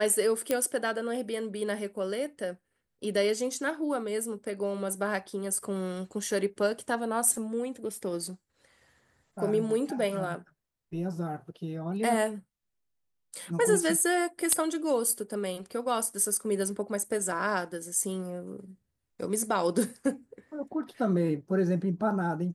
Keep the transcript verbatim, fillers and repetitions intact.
Mas eu fiquei hospedada no Airbnb na Recoleta, e daí a gente na rua mesmo pegou umas barraquinhas com, com choripã que tava, nossa, muito gostoso. Ah, Comi não dei muito bem azar. lá. Dei azar, porque olha, É, não mas às conheci. vezes é questão de gosto também, porque eu gosto dessas comidas um pouco mais pesadas, assim, eu, eu me esbaldo. Eu curto também, por exemplo, empanada.